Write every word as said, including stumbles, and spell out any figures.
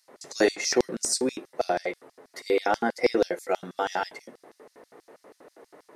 Play Short and Sweet by Teyana Taylor from my iTunes.